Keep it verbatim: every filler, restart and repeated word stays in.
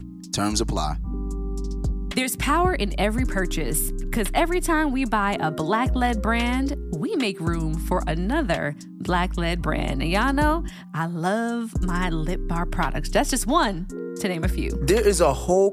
Terms apply. There's power in every purchase, because every time we buy a Black-led brand, we make room for another Black-led brand. And y'all know I love my lip bar products. That's just one, to name a few. There is a whole